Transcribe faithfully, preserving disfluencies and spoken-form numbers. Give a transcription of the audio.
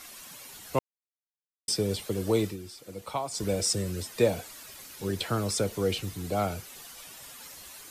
says, for the wages or the cost of that sin is death, or eternal separation from God.